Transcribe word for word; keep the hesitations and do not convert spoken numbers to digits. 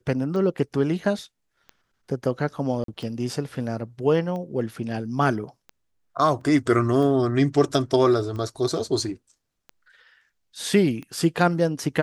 dependiendo de lo que tú elijas, te toca como quien dice el final bueno o el final malo. Ah, ok, pero no, no importan todas las demás cosas, ¿o sí? Sí, sí cambian, sí